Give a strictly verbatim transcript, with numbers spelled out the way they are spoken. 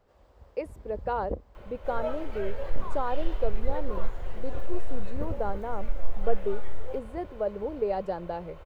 ਇਸ ਪ੍ਰਕਾਰ ਬੀਕਾਨੇ ਦੇ ਚਾਰਨ ਕਵੀਆਂ ਨੂੰ ਬਿੱਟੂ ਸੁੱਜਿਓ ਦਾ ਨਾਮ ਬੜੇ ਇੱਜ਼ਤ ਵਲਵੋਂ ਲਿਆ ਜਾਂਦਾ ਹੈ।